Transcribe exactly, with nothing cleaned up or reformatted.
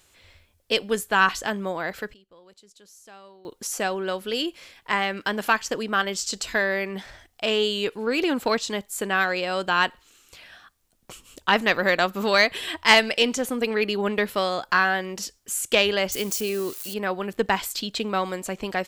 it was that and more for people, which is just so, so lovely. Um, and the fact that we managed to turn a really unfortunate scenario that I've never heard of before, um, into something really wonderful and scale it into, you know, one of the best teaching moments I think I've